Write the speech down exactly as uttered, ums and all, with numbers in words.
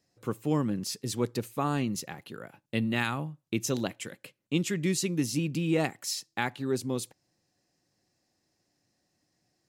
Performance is what defines Acura, and now it's electric. Introducing the Z D X, Acura's most